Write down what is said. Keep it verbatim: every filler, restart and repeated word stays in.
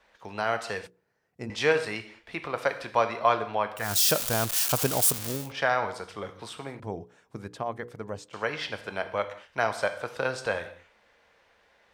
called Narrative. In Jersey, people affected by the island-wide gas shutdown have been offered warm showers at a local swimming pool, with the target for the restoration of the network now set for Thursday.